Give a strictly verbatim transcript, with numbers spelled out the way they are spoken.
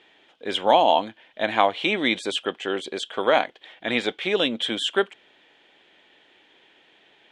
is wrong and how he reads the scriptures is correct. And he's appealing to scripture